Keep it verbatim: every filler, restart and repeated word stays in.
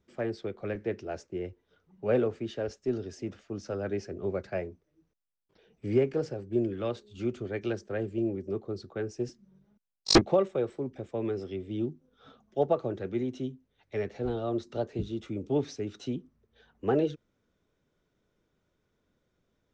fines were collected last year, while officials still received full salaries and overtime. Vehicles have been lost due to reckless driving with no consequences. We call for a full performance review, proper accountability, and a turnaround strategy to improve safety, manage